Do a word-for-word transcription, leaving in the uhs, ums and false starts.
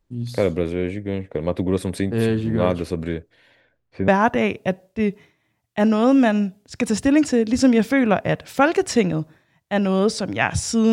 Cara, o Isso. Brasil é gigante, cara. Mato Grosso, eu não sei É nada gigante. sobre. Hverdag, at det er noget, man skal tage stilling til, ligesom jeg føler, at Folketinget er noget, som jeg siden